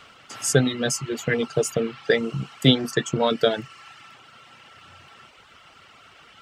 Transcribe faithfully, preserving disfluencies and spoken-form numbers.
send me messages for any custom thing themes that you want done.